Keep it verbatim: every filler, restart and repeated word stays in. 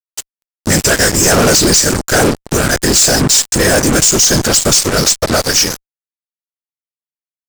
Mentre que guiava l'església local, durant aquells anys creà diversos centres pastorals per la regió.